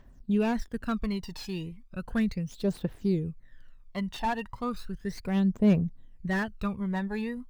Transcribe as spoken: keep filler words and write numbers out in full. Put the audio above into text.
You asked the company to tea, acquaintance just a few, and chatted close with this grand thing. That don't remember you?